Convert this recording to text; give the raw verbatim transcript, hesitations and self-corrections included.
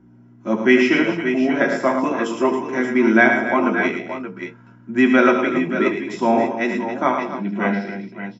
A patient who has suffered a stroke can be left on the bed, developing bed sore and become depressed.